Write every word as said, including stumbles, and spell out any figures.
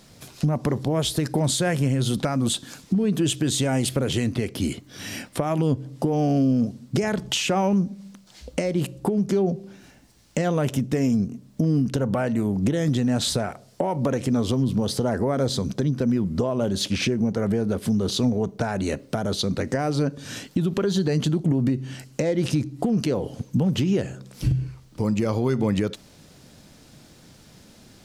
uma proposta e conseguem resultados muito especiais para a gente aqui. Falo com Gert Schaum, Eric Kunkel, ela que tem um trabalho grande nessa obra que nós vamos mostrar agora. São trinta mil dólares que chegam através da Fundação Rotária para a Santa Casa e do presidente do clube, Eric Kunkel. Bom dia. Bom dia, Rui. Bom dia.